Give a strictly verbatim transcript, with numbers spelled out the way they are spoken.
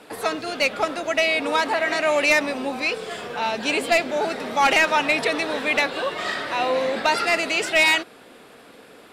आसतु देखु गोटे नुआ धरणर ओडिया मूवी गिरीश भाई बहुत बढ़िया बनई मूवीटा को उपासना दीदी श्रेया